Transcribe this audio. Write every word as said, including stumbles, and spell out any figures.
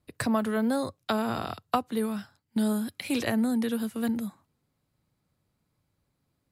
kommer du derned og oplever noget helt andet, end det, du havde forventet?